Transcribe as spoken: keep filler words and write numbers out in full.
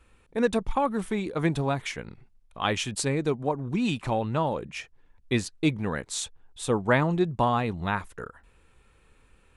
In the topography of intellection, I should say that what we call knowledge is ignorance surrounded by laughter.